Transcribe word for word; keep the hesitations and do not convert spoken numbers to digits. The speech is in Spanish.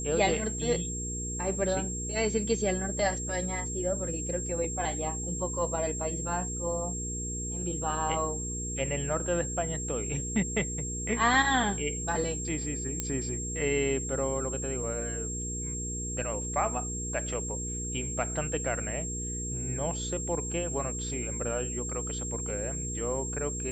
Eh, Y al Oye, norte, y ay, sí, perdón, te iba a decir que si al norte de España has ido, porque creo que voy para allá, un poco para el País Vasco, en eh, Bilbao. en el norte de España estoy. Ah, Eh, vale. sí, sí, sí, sí, sí. Eh, pero lo que te digo, eh, mm, de nuevo, fava, cachopo y bastante carne, ¿eh? No sé por qué, bueno, sí, en verdad yo creo que sé por qué, ¿eh? Yo creo que